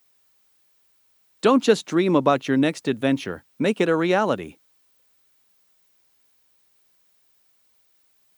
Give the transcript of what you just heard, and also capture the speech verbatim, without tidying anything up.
Don't just dream about your next adventure, make it a reality.